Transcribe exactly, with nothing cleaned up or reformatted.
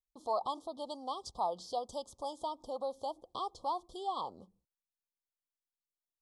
for Unforgiven Match Card show takes place October fifth at twelve p m